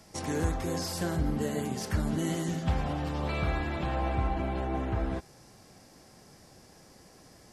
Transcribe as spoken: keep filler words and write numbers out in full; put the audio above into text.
It's good, good Sunday is coming.